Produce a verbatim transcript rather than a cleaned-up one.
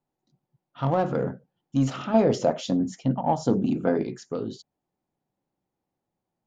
However, these higher sections can also be very exposed.